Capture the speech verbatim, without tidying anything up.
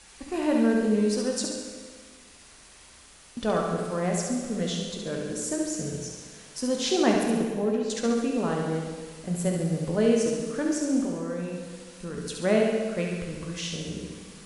Go ahead and read the news of it's dark before asking permission to go to The Simpsons, so that she might see the Porges Trophy lighted and sending a blaze of crimson glory through its red crepe paper shade.